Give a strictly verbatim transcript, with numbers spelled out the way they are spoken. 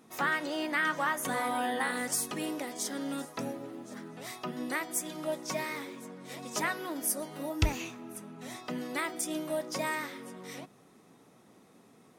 Fani na wazola Spinga chono tumba Natingo jai Chanu msukumet Natingo jai